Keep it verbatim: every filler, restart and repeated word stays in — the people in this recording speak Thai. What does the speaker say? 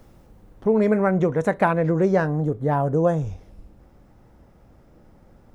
พรุ่งนี้เป็นวันหยุดราชการเนี่ยรู้หรือยังหยุดยาวด้วย